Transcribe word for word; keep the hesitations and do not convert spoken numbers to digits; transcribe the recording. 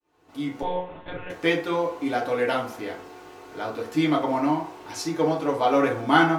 y por el respeto y la tolerancia, la autoestima, como no, así como otros valores humanos